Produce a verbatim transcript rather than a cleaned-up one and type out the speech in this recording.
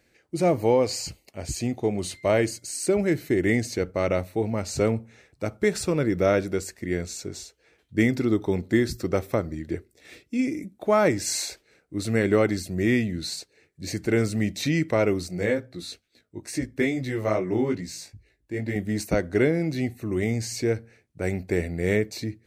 Os avós, assim como os pais, são referência para a formação da personalidade das crianças, dentro do contexto da família. E quais os melhores meios de se transmitir para os netos o que se tem de valores, tendo em vista a grande influência da internet